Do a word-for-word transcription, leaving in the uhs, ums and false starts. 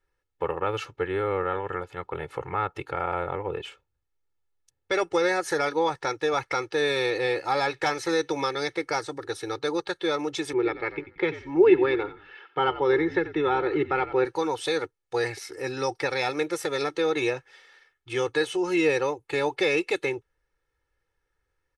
Por grado superior, algo relacionado con la informática, algo de eso. Pero puedes hacer algo bastante, bastante eh, al alcance de tu mano en este caso, porque si no te gusta estudiar muchísimo y la práctica es muy buena para poder incentivar y para poder conocer, pues, eh, lo que realmente se ve en la teoría, yo te sugiero que, ok, que te